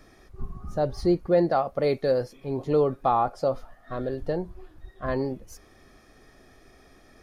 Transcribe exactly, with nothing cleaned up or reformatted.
Subsequent operators include parts of Hamilton and